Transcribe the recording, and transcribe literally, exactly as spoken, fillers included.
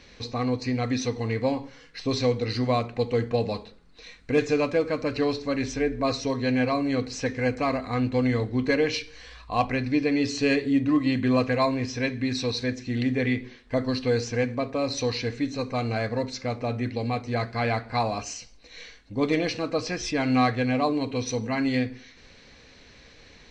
станоци на високо ниво што се одржуваат по тој повод. Председателката ќе оствари средба со генералниот секретар Антонио Гутереш, а предвидени се и други билатерални средби со светски лидери, како што е средбата со шефицата на европската дипломатија Каја Калас. Годинешната сесија на Генералното собрание